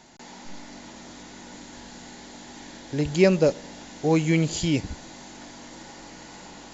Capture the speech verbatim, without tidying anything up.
легенда о юньхи